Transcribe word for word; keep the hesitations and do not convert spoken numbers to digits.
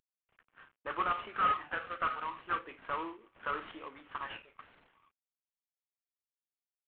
Nebo například intenzita budoucího pixelu se liší o více než x.